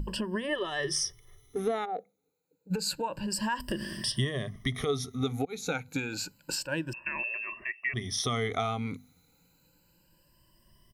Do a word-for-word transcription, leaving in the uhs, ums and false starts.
to realise that the swap has happened. Yeah, because the voice actors stay the same. So, um,